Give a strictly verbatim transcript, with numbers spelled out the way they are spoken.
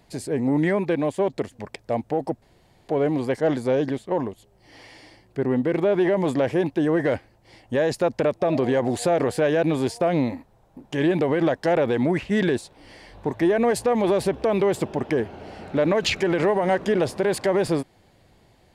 en unión de nosotros, porque tampoco podemos dejarles a ellos solos. Pero en verdad, digamos, la gente, oiga, ya está tratando de abusar, o sea, ya nos están queriendo ver la cara de muy giles, porque ya no estamos aceptando esto, porque la noche que le roban aquí las tres cabezas